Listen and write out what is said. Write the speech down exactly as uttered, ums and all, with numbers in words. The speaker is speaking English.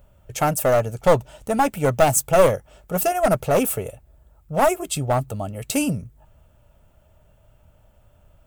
a transfer out of the club. They might be your best player, but if they don't want to play for you, why would you want them on your team?